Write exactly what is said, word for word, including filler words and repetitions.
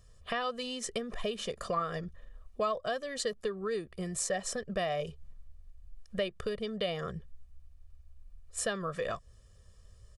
How these impatient climb, while others at the root incessant bay, they put him down. Somerville.